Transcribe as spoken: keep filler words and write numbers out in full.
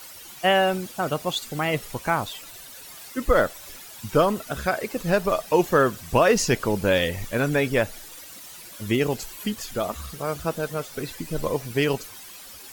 Um, nou, dat was het voor mij even voor kaas. Super. Dan ga ik het hebben over Bicycle Day. En dan denk je, Wereldfietsdag? Waarom gaat het nou specifiek hebben over Wereld